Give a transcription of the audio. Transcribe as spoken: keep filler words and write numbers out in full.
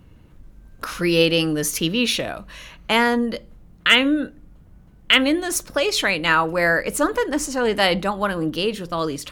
creating this T V show. And I'm I'm in this place right now where it's not that necessarily that I don't want to engage with all these